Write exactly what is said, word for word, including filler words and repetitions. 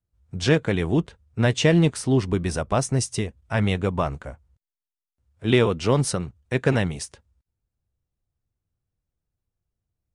Джек Оливуд, начальник службы безопасности Омега банка. Лео Джонсон, экономист.